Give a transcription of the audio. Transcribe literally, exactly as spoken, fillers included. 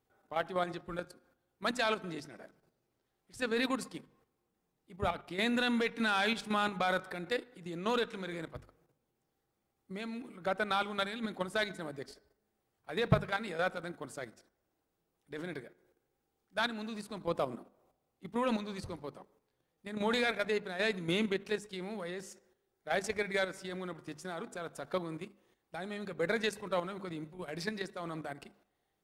Party వాళ్ళని చెప్పి ఉండొచ్చు, మంచి ఆలోచన చేసినాడు ఆయన. It's a very good scheme. ఇప్పుడు ఆ కేంద్రం పెట్టిన ఆయుష్మాన్ భారత్ కంటే ఇది ఎన్నో రెట్లు మెరుగైన పథకం. మేము గత నాలుగున్నర ఏళ్ళు మేము కొనసాగించాం అధ్యక్ష, అదే పథకాన్ని యథాతథంగా కొనసాగించాం డెఫినెట్గా. దాన్ని ముందుకు తీసుకొని పోతా ఉన్నాం, ఇప్పుడు కూడా ముందుకు తీసుకొని పోతాం. నేను మోడీ గారికి అదే చెప్పిన, అయ్యా ఇది మేము పెట్టలే స్కీము, వైఎస్ రాజశేఖర రెడ్డి గారు సీఎం ఉన్నప్పుడు తెచ్చినారు, చాలా చక్కగా ఉంది, దాన్ని మేము ఇంకా బెటర్ చేసుకుంటా ఉన్నాం, ఇంకొద్ది ఇంప్రూవ్ అడిషన్ చేస్తూ ఉన్నాం దానికి.